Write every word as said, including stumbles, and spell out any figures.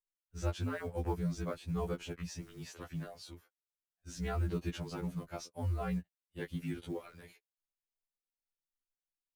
Zaczynają obowiązywać nowe przepisy ministra finansów. Zmiany dotyczą zarówno kas online, jak i wirtualnych.